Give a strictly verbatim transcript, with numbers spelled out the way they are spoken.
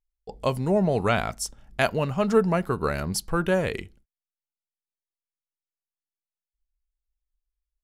of normal rats at one hundred micrograms per day.